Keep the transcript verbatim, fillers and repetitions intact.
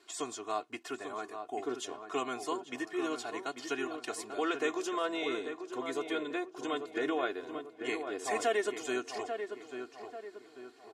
주 선수가 밑으로 내려가야 됐고 그렇죠. 그러면서 미드필더 자리가 두 자리로 바뀌었습니다. 원래 대구주만이 거기서 뛰었는데 구주만이 내려와야 되는 예, 세 자리에서 두 자리로 줄어.